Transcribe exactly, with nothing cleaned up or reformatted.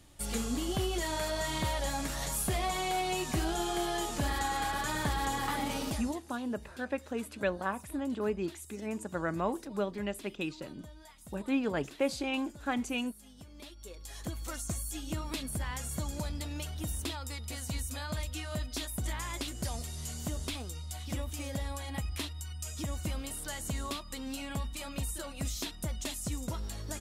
Give me to let them say goodbye. You will find the perfect place to relax and enjoy the experience of a remote wilderness vacation. Whether you like fishing, hunting, the first to see your insides, the one to make you smell good, cause you smell like you have just died. You don't feel pain, you don't feel it when I cut, you don't feel me slice you up, and you don't feel me, so you shut that dress you up like